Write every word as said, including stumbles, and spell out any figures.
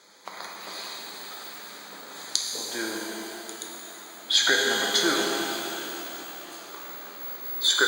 We'll do script number two. Script